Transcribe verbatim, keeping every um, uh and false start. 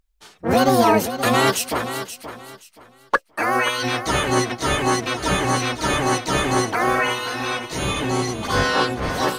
Videos and extras.